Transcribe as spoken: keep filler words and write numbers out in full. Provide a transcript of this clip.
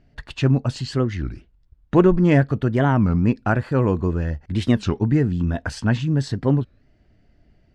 k čemu asi sloužily. Podobně jako to děláme my, archeologové, když něco objevíme a snažíme se pomoct